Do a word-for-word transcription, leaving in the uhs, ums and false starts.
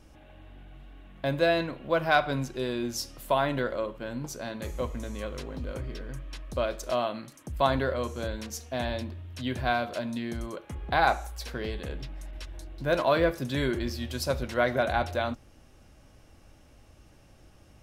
And then what happens is Finder opens, and it opened in the other window here, but um, Finder opens and you have a new app that's created. Then all you have to do is you just have to drag that app down